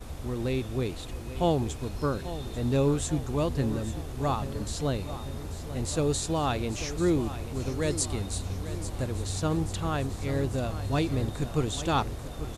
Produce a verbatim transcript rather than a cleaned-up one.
were laid waste, homes were burnt, and those who dwelt in them robbed and slain. And so sly and shrewd were the redskins that it was some time ere the white men could put a stop